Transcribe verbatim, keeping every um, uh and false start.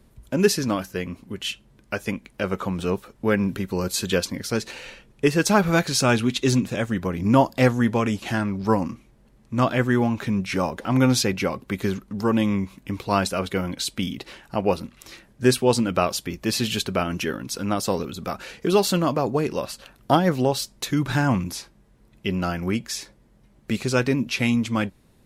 and this is not a thing which I think ever comes up when people are suggesting exercise, it's a type of exercise which isn't for everybody. Not everybody can run. Not everyone can jog. I'm going to say jog because running implies that I was going at speed. I wasn't. This wasn't about speed. This is just about endurance, and that's all it was about. It was also not about weight loss. I have lost two pounds in nine weeks because I didn't change my